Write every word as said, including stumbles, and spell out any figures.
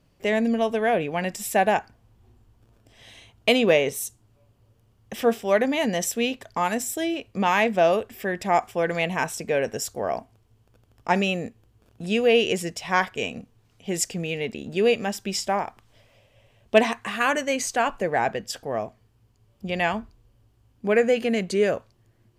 They're in the middle of the road. He wanted to set up. Anyways, for Florida Man this week, honestly, my vote for top Florida Man has to go to the squirrel. I mean, U eight is attacking his community. U eight must be stopped. But h- how do they stop the rabid squirrel? You know? What are they going to do?